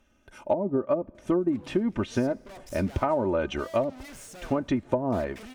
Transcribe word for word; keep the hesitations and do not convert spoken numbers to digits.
Augur up thirty-two percent, and PowerLedger up twenty-five percent.